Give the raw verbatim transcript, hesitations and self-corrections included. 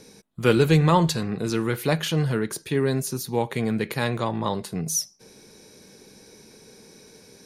The living mountain is a reflection her experiences walking in the Cairngorm Mountains.